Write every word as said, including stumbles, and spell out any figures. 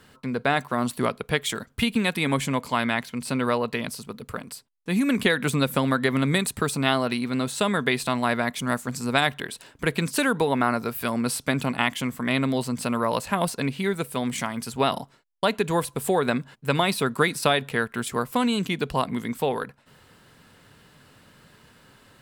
in the backgrounds throughout the picture, peaking at the emotional climax when Cinderella dances with the prince. The human characters in the film are given immense personality, even though some are based on live-action references of actors, but a considerable amount of the film is spent on action from animals in Cinderella's house, and here the film shines as well. Like the dwarfs before them, the mice are great side characters who are funny and keep the plot moving forward.